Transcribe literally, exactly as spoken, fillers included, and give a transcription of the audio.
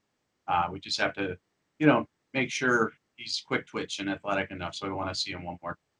Uh, we just have to, you know, make sure he's quick twitch and athletic enough. So we want to see him one more